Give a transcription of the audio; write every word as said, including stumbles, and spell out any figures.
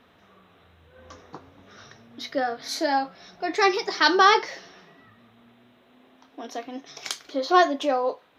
Let's go. So, I'm going to try and hit the handbag. One second. So it's like the jolt.